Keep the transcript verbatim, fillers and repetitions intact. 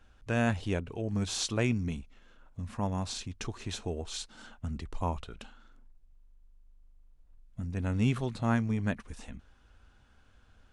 There he had almost slain me, and from us he took his horse and departed. And in an evil time we met with him.